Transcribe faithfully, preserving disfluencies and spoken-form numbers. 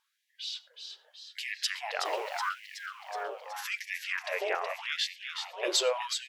can't take down or think they can't take down. And so